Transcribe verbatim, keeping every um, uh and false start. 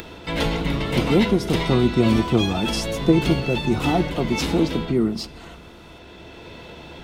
The greatest authority on meteorites stated that the height of its first appearance